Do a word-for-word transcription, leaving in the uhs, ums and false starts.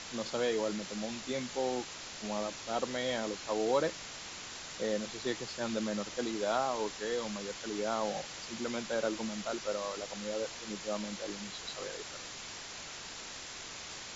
no sabía, igual me tomó un tiempo como adaptarme a los sabores. Eh, no sé si es que sean de menor calidad o qué, o mayor calidad, o simplemente era algo mental, pero la comida definitivamente al inicio sabía diferente.